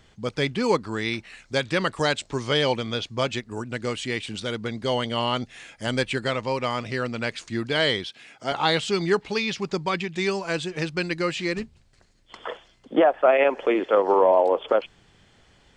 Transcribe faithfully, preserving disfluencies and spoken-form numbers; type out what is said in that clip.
But they do agree that Democrats prevailed in this budget negotiations that have been going on and that you're going to vote on here in the next few days. Uh, I assume you're pleased with the budget deal as it has been negotiated? Yes, I am pleased overall, especially